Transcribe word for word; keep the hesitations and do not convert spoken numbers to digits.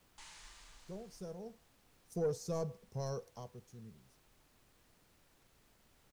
Don't settle for subpar opportunities.